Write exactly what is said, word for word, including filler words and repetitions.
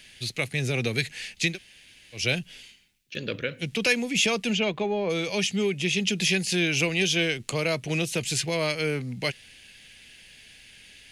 do spraw międzynarodowych. Dzień dobry. Dzień dobry. Tutaj mówi się o tym, że około osiem do dziesięciu tysięcy żołnierzy Korea Północna przysłała